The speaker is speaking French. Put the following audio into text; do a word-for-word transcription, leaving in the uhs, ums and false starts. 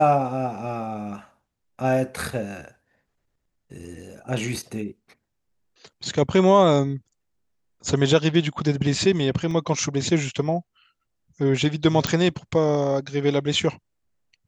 à, à- à être euh, euh, ajusté. Parce qu'après, moi, euh, ça m'est déjà arrivé du coup d'être blessé, mais après, moi, quand je suis blessé, justement, euh, j'évite de m'entraîner pour pas aggraver la blessure.